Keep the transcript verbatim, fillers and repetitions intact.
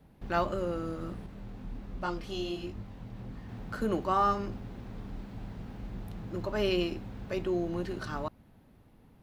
แล้วเออบางทีคือหนูก็หนูก็ไปไปดูมือถือเขา